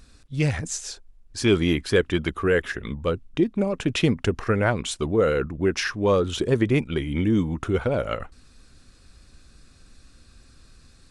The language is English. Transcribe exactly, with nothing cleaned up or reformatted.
Yes. Sylvie accepted the correction, but did not attempt to pronounce the word, which was evidently new to her.